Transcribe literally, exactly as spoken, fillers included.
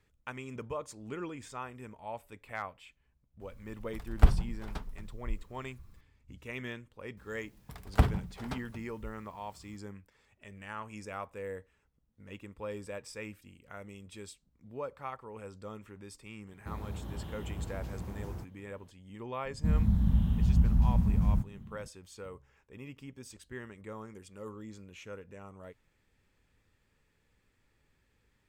I mean, the Bucks literally signed him off the couch, what, midway through the season in twenty twenty. He came in, played great, was given a two-year deal during the offseason, and now he's out there making plays at safety. I mean, just what Cockrell has done for this team and how much this coaching staff has been able to be able to utilize him, it's just been awfully, awfully impressive. So they need to keep this experiment going. There's no reason to shut it down right